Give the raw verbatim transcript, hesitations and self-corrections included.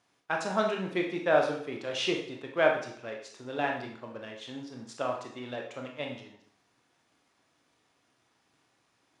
At one hundred fifty thousand feet, I shifted the gravity plates to the landing combinations and started the electronic engines.